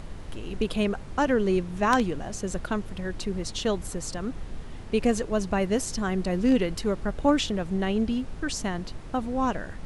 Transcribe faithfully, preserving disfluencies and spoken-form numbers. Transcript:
became utterly valueless as a comforter to his chilled system, because it was by this time diluted to a proportion of ninety percent of water.